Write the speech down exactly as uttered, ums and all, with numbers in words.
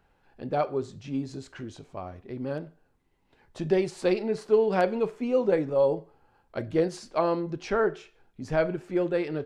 and that was Jesus crucified. Amen? Today, Satan is still having a field day, though, against um, the church. He's having a field day in a